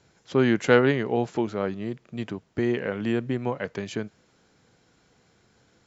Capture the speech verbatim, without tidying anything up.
So you traveling with old folks, ah, you need, need to pay a little bit more attention